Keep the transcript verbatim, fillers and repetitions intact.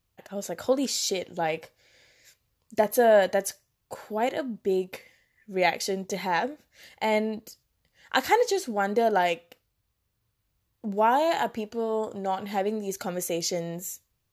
I was like, holy shit, like, that's a, that's quite a big reaction to have. And I kind of just wonder, like, why are people not having these conversations